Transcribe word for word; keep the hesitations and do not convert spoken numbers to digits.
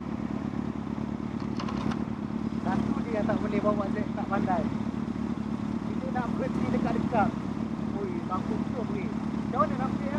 Satu dia tak boleh bawa Zack, tak pandai. Bila nak berhenti dekat-dekat, ui, takut tu pergi. Macam mana nak pergi ya?